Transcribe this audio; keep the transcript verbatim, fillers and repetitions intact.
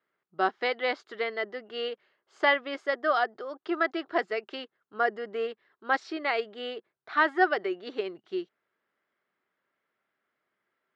Buffet restaurant ꯑꯗꯨꯒꯤ service ꯑꯗꯨ ꯑꯗꯨꯛꯀꯤ ꯃꯇꯤꯛ ꯐꯖꯈꯤ ꯃꯗꯨꯗꯤ ꯃꯁꯤꯅ ꯑꯩꯒꯤ ꯊꯥꯖꯕꯗꯒꯤ ꯍꯦꯟꯈꯤ ꯫